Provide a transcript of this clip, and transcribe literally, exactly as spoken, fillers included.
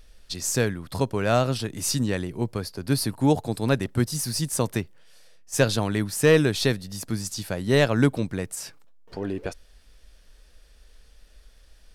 J'ai seul ou trop au large et signalé au poste de secours quand on a des petits soucis de santé. Sergent Léoussel, chef du dispositif A I R, le complète. Pour les personnes